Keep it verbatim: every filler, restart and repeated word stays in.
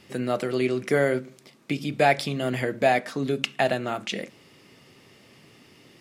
Another little girl, piggybacking on her back, look at an object.